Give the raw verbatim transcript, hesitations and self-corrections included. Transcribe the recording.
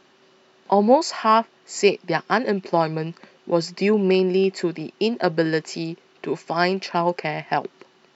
almost half said their unemployment was due mainly to the inability to find childcare help